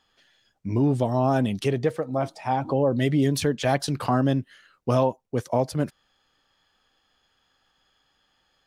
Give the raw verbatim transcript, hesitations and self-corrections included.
move on and get a different left tackle, or maybe insert Jackson Carman. Well, with Ultimate